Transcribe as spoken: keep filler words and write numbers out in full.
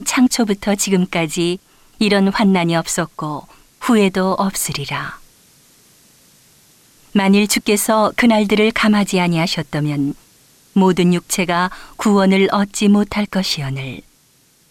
창초부터 지금까지 이런 환난이 없었고 후에도 없으리라. 만일 주께서 그날들을 감하지 아니하셨다면 모든 육체가 구원을 얻지 못할 것이오늘